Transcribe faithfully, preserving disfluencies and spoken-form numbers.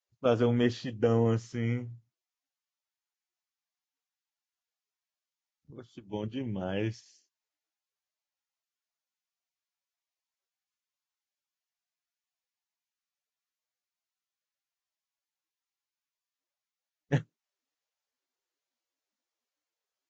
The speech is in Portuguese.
Fazer um mexidão assim. Poxa, bom demais.